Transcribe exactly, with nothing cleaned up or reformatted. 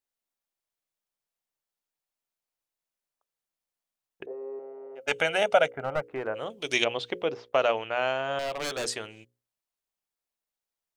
Eh, depende de para qué uno la quiera, ¿no? Pues digamos que, pues, para una relación